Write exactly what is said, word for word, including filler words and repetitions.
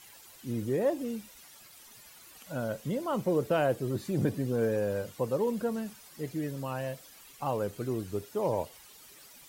і Веді. Німан повертається з усіма тими подарунками, які він має, але плюс до цього